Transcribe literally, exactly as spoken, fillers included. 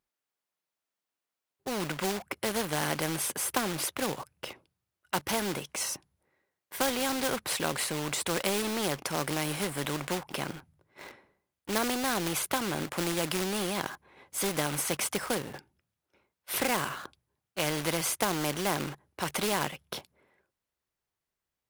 Ordbok över världens stamspråk. Appendix. Följande uppslagsord står ej medtagna i huvudordboken. Naminami-stammen på Nya Guinea, sidan sextiosju. Fra, äldre stammedlem, patriark.